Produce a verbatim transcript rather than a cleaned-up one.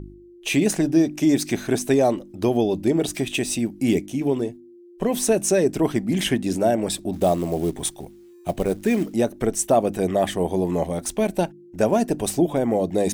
Чи є сліди київських християн до володимирських часів і які вони? Про все це і трохи більше дізнаємось у даному випуску. А перед тим, як представити нашого головного експерта, давайте послухаємо одне із